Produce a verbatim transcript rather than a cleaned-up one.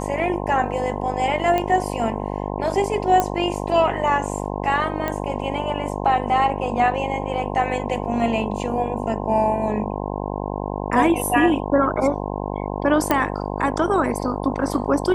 hacer el cambio de poner en la habitación. No sé si tú has visto las camas que tienen el espaldar que ya vienen directamente con el enchufe, con... Ay, sí, pero, es, pero o sea, a todo esto, tu presupuesto